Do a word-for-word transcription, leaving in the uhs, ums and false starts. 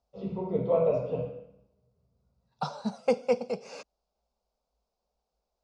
qu'il faut que toi t'aspires.